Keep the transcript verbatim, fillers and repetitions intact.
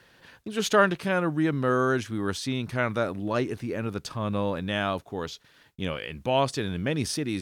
things are starting to kind of reemerge. We were seeing kind of that light at the end of the tunnel. And now, of course, you know, in Boston and in many cities,